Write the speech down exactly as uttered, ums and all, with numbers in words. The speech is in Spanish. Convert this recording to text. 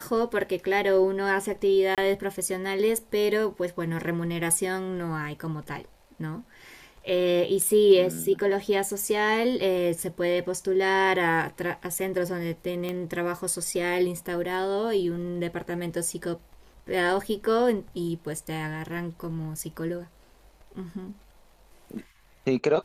porque claro, uno hace actividades profesionales, pero pues bueno, remuneración no hay como tal, ¿no? Eh, y sí, es psicología social, eh, se puede postular a, tra- a centros donde tienen trabajo social instaurado y un departamento psicopedagógico y pues te agarran como psicóloga. Uh-huh. Sí, creo